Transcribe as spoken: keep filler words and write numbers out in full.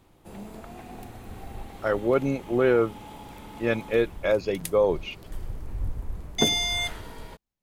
I wouldn't live in it as a ghost.